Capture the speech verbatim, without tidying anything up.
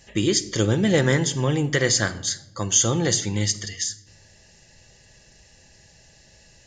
Al pis trobem elements molt interessants, com són les finestres.